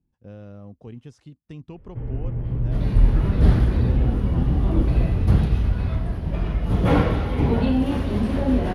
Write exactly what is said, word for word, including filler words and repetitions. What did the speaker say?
Uh, um Corinthians que tentou propor, né?